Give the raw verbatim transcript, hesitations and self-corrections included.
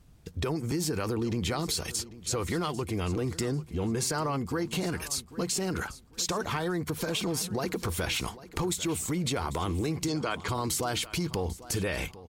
Don't visit other leading job sites. So if you're not looking on LinkedIn, you'll miss out on great candidates like Sandra. Start hiring professionals like a professional. Post your free job on linkedin dot com slash people today.